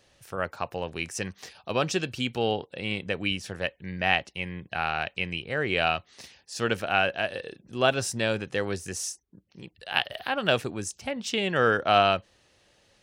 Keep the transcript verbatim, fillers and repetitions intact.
for a couple of weeks, and a bunch of the people that we sort of met in uh, in the area sort of uh, uh, let us know that there was this, I, I don't know if it was tension or uh,